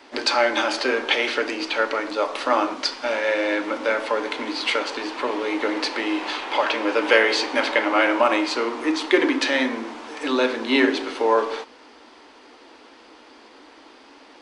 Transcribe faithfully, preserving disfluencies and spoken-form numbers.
The town has to pay for these turbines up front, um, therefore the community trust is probably going to be parting with a very significant amount of money. So it's going to be ten, eleven years before